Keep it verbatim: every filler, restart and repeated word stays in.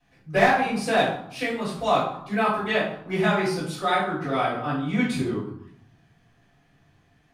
That being said, shameless plug, do not forget, we have a subscriber drive on YouTube.